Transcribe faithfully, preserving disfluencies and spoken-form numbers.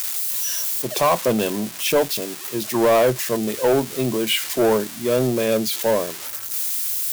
The toponym Chilton is derived from the Old English for young man's farm.